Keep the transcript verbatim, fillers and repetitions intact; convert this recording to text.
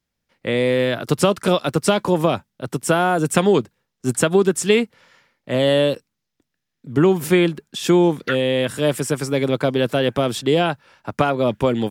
התוצאות, התוצאה הקרובה, התוצאה זה צמוד, זה צמוד אצלי, בלומפילד, שוב, אחרי אפס אפס נגד מכבי נתניה פעם שנייה, הפעם גם הפועל מוביל.